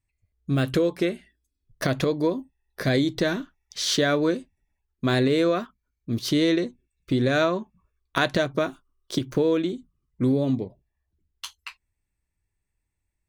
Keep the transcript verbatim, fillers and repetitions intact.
Matoke, katogo, kaita, shawe, malewa, mchele, pilao, atapa, kipoli, luombo.